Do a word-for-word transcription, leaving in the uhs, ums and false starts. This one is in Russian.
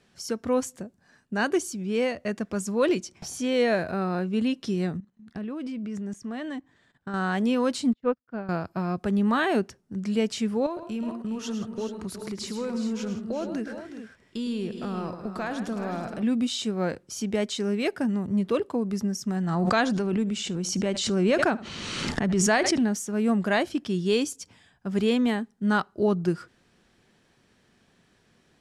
Все просто. Надо себе это позволить. Все э, великие люди, бизнесмены, а, они очень четко а, понимают, для чего им нужен отпуск, для чего им нужен отдых. И а, у каждого любящего себя человека, ну не только у бизнесмена, а у каждого любящего себя человека обязательно в своем графике есть время на отдых.